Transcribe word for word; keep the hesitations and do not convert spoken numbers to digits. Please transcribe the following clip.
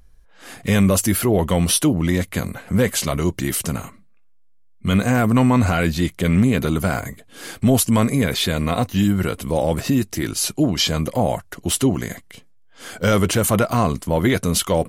Endast i fråga om storleken växlade uppgifterna. Men även om man här gick en medelväg måste man erkänna att djuret var av hittills okänd art och storlek. Överträffade allt vad vetenskap